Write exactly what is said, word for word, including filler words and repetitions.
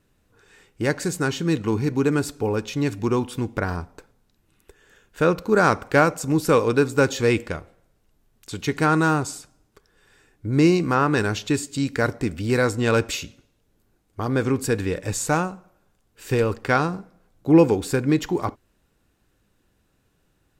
Jak se s našimi dluhy budeme společně v budoucnu prát? Feldkurát Katz musel odevzdat Švejka. Co čeká nás? My máme naštěstí karty výrazně lepší. Máme v ruce dvě esa, filka, kulovou sedmičku a